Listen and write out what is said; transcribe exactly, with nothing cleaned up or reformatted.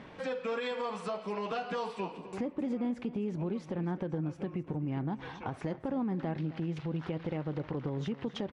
Дори в законодателството. След президентските избори в страната да настъпи промяна, а след парламентарните избори тя трябва да продължи, подчерта